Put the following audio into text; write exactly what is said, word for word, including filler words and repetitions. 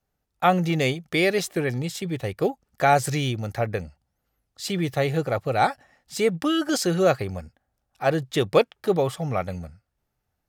आं दिनै बे रेस्टुरेन्टनि सिबिथाइखौ गाज्रि मोनथारदों। सिबिथाइ होग्राफोरा जेबो गोसो होआखैमोन आरो जोबोद गोबाव सम लादोंमोन।